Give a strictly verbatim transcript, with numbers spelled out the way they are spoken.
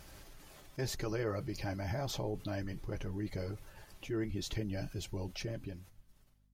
Escalera became a household name in Puerto Rico during his tenure as world champion.